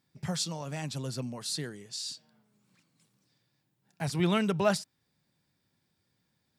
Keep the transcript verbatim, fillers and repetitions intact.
personal evangelism more serious. As we learn to bless